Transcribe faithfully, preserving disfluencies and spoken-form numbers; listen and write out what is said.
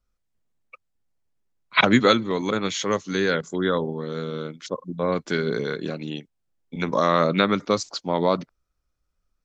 حبيب قلبي والله، انا الشرف ليا يا اخويا، وان شاء الله ت... يعني نبقى نعمل تاسكس مع بعض